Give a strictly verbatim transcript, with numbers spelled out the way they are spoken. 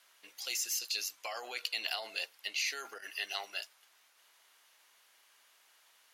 in places such as Barwick and Elmet and Sherburn and Elmet.